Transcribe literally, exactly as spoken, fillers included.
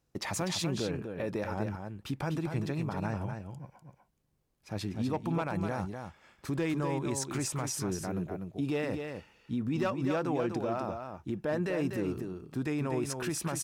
자선 싱글에 대한 비판들이 굉장히 많아요. 사실 이것뿐만 아니라 Do They Know It's Christmas라는 곡, 이게 이 We Are The World가 이 밴드 에이드 Do They Know It's Christmas